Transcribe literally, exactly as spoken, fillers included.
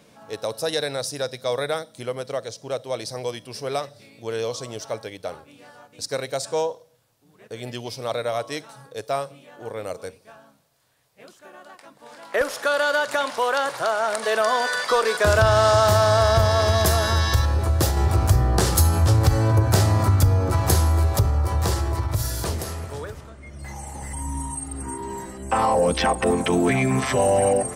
eta otsailaren hasieratik aurrera kilometroak eskuratu ahal izango dituzuela gure edozein euskaltegitan. Eskerrik asko, egin diguzun harreragatik eta hurren arte. Euskara da kanporatan denok korrikara. ahotsa puntu info